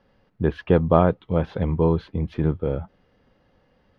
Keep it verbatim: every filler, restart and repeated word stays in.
The scabbard was embossed in silver.